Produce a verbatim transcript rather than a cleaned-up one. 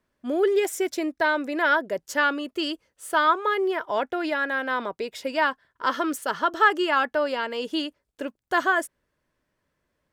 मूल्यस्य चिन्तां विना गच्छामीति सामान्य-आटोयानानाम् अपेक्षया अहं सहभागि-आटोयानैः तृप्तः अस्मि।